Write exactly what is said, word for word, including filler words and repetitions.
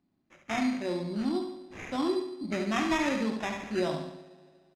entre uns son de mala educació.